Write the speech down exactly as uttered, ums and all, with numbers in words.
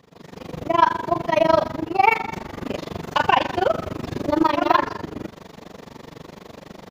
Ya, kok kayak punya apa itu namanya?